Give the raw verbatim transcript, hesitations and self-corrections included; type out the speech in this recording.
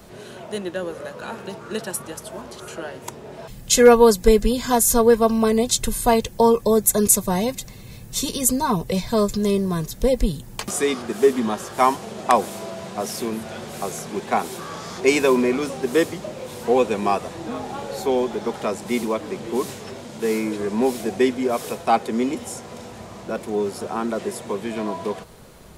Then the dad was like, ah, let us just what? Try. Chirabo's baby has, however, managed to fight all odds and survived. He is now a healthy nine months baby. He said the baby must come out as soon as we can. Either we may lose the baby or the mother. So the doctors did what they could. They removed the baby after thirty minutes. That was under the supervision of doctors.